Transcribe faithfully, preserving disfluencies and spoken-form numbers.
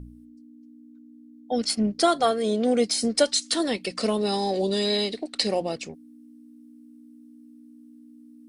어, 진짜? 나는 이 노래 진짜 추천할게. 그러면 오늘 꼭 들어봐줘.